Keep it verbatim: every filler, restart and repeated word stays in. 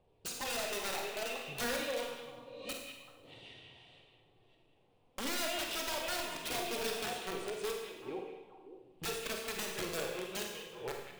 Spune adevărat, doi ori. Nu este ceva bun ceea ce vreți să spun. Eu? Despre studentul meu.